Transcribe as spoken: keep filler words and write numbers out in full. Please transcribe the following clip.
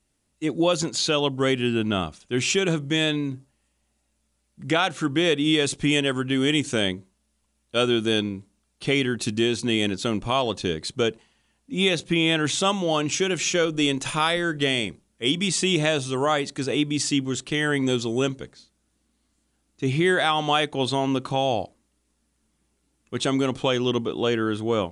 it wasn't celebrated enough. There should have been, God forbid E S P N ever do anything other than cater to Disney and its own politics, but E S P N or someone should have showed the entire game. A B C has the rights because A B C was carrying those Olympics. To hear Al Michaels on the call, which I'm going to play a little bit later as well.